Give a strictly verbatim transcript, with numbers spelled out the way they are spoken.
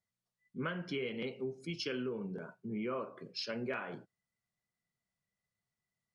Mantiene uffici a Londra, New York, Shanghai.